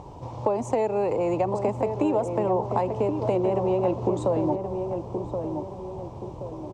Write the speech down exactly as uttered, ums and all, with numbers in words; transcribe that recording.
pueden ser, eh, digamos que efectivas, pero hay que tener bien el pulso del motor.